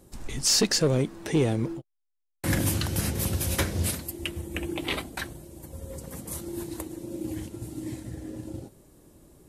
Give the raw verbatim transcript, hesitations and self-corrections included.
It's six oh eight p m